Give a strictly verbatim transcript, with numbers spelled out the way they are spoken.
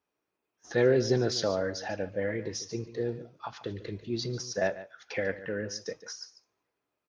Therizinosaurs had a very distinctive, often confusing set of characteristics.